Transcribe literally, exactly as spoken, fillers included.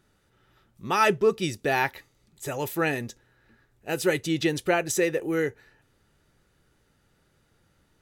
MyBookie's back. Tell a friend. That's right, D-Gens. Proud to say that we're